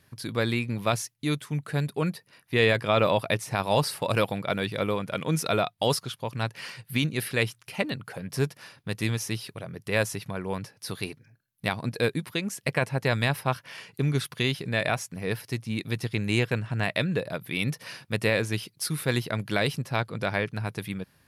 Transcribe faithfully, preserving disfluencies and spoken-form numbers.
zu überlegen, was ihr tun könnt und, wie er ja gerade auch als Herausforderung an euch alle und an uns alle ausgesprochen hat, wen ihr vielleicht kennen könntet, mit dem es sich oder mit der es sich mal lohnt zu reden. Ja, und äh, übrigens, Eckart hat ja mehrfach im Gespräch in der ersten Hälfte die Veterinärin Hanna Emde erwähnt, mit der er sich zufällig am gleichen Tag unterhalten hatte wie mit